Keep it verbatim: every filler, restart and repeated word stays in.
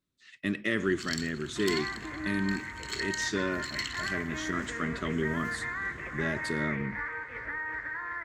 and every friend they ever see. And it's, uh, I had an insurance friend tell me once that, um,